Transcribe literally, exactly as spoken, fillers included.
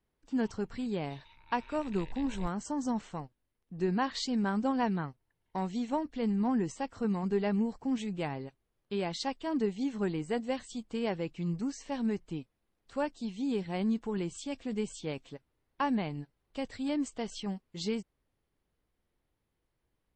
Notre prière. Accorde aux conjoints sans enfants de marcher main dans la main, en vivant pleinement le sacrement de l'amour conjugal. Et à chacun de vivre les adversités avec une douce fermeté. Toi qui vis et règnes pour les siècles des siècles. Amen. Quatrième station, Jésus.